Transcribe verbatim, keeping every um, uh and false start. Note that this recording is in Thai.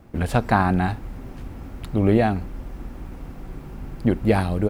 ราชการนะดูหรือยังหยุดยาวด้วย